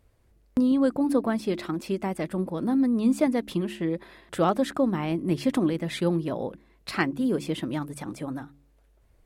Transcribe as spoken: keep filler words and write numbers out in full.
您因为工作关系长期待在中国，那么您现在平时主要的是购买哪些种类的食用油？产地有些什么样的讲究呢？